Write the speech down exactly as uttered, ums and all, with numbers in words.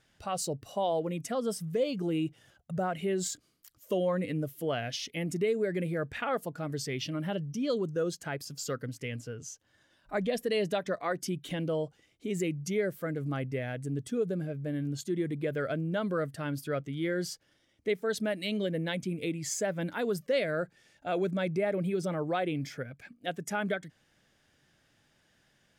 Apostle Paul when he tells us vaguely about his thorn in the flesh. And today we are going to hear a powerful conversation on how to deal with those types of circumstances. Our guest today is Doctor R T Kendall. He's a dear friend of my dad's, and the two of them have been in the studio together a number of times throughout the years. They first met in England in nineteen eighty-seven. I was there uh, with my dad when he was on a writing trip. At the time, Doctor